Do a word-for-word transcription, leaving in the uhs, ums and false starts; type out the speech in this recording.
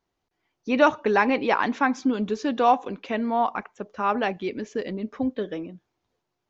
Jedoch gelangen ihr anfangs nur in Düsseldorf und Canmore akzeptable Ergebnisse in den Punkterängen.